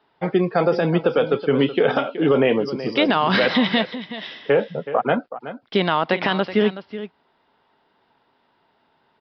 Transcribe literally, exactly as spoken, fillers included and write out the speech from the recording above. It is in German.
bin, kann das ein Mitarbeiter für mich äh, übernehmen. Sozusagen. Genau. Okay, spannend. Genau, der kann das direkt